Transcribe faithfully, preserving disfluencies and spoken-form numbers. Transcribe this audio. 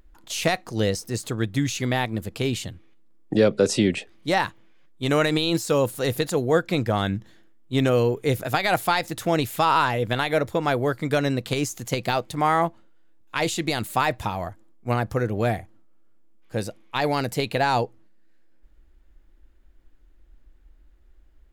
checklist is to reduce your magnification. Yep, that's huge. Yeah. You know what I mean? So if if it's a working gun, you know, if, if I got a five to twenty-five and I got to put my working gun in the case to take out tomorrow, I should be on five power when I put it away because I want to take it out